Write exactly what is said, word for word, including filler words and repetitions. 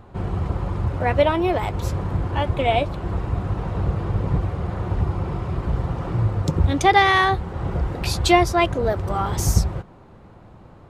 Rub it on your lips. Okay. And ta-da! Looks just like lip gloss.